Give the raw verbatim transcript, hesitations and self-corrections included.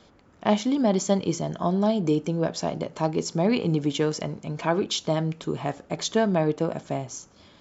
Ashley Madison is an online dating website that targets married individuals and encourages them to have extramarital affairs